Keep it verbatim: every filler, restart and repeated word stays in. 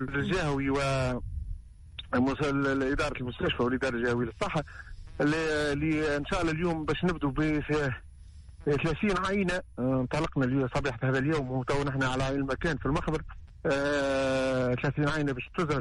الجهوي وإدارة المستشفى والإدارة الجهوية للصحة اللي إن شاء الله اليوم باش نبدو ب ثلاثين عينة. انطلقنا اليوم صباح هذا اليوم وتو نحن على المكان في المخبر ثلاثين عينة باش تزرع